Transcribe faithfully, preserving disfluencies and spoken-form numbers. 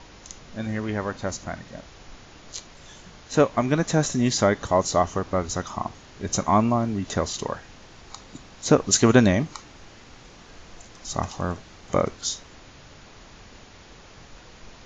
And here we have our test plan again. So I'm going to test a new site called software bugs dot com. It's an online retail store. So let's give it a name. Software Bugs.